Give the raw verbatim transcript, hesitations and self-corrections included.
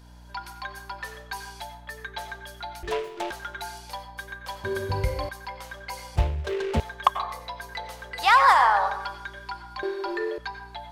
Yellow.